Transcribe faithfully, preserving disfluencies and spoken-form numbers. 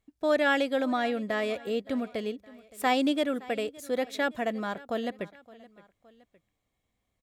പോരാളികളുമായുണ്ടായ ഏറ്റുമുട്ടലിൽ സൈനികരുൾപ്പെടെ സുരക്ഷാഭടൻമാർ കൊല്ലപ്പെട്ടു